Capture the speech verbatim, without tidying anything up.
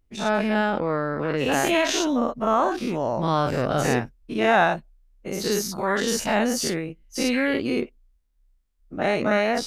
Oh, yeah. Or what is that? It's the actual molecule. Molecule, okay. Yeah. It's just gorgeous chemistry. So you're, you, my, my